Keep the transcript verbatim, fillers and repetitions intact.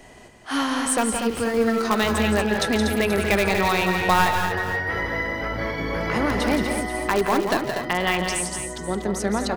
Some people are even commenting that the twins thing is getting annoying, but I want twins. I want them, and I just want them so much.